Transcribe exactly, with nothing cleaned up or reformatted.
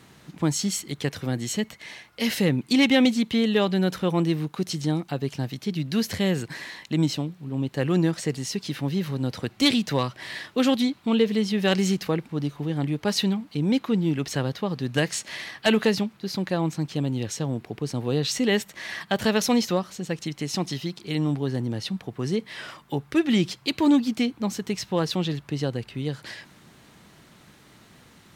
point six et quatre-vingt-dix-sept F M. Il est bien midi pile, l'heure de notre rendez-vous quotidien avec l'invité du douze treize, l'émission où l'on met à l'honneur celles et ceux qui font vivre notre territoire. Aujourd'hui, on lève les yeux vers les étoiles pour découvrir un lieu passionnant et méconnu, l'Observatoire de Dax. À l'occasion de son quarante-cinquième anniversaire, on vous propose un voyage céleste à travers son histoire, ses activités scientifiques et les nombreuses animations proposées au public. Et pour nous guider dans cette exploration, j'ai le plaisir d'accueillir